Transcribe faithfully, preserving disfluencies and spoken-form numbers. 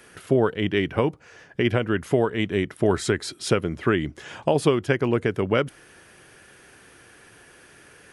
four eight eight HOPE, eight hundred, four eight eight, four six seven three. Also, take a look at the web.